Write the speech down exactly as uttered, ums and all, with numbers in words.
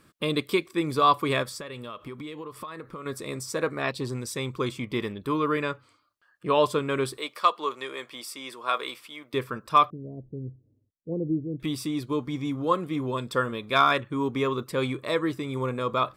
And to kick things off, we have setting up. You'll be able to find opponents and set up matches in the same place you did in the duel arena. You'll also notice a couple of new N P Cs will have a few different talking options. One of these N P Cs will be the one v one tournament guide, who will be able to tell you everything you want to know about